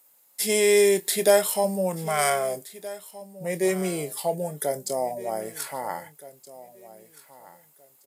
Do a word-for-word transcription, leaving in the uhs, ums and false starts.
ที่ที่ได้ข้อมูลมาไม่ได้มีข้อมูลการจองไว้ค่ะ